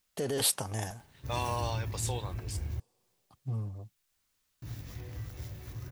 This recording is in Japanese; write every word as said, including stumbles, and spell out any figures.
手でしたね。ああ、やっぱそうなんですね。うん。